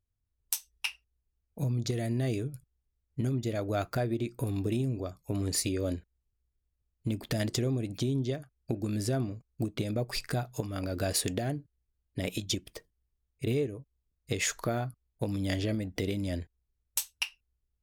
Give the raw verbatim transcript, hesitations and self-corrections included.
Omugyera Nile n'omugyera gwa kabiri omu buringwa omu nsi yoona. Nigutandikira omuri Jinja gugumizamu gutemba kuhika omu mahanga ga Sudan na Egypt. Reero eshuka omu nyanja Mediterranean.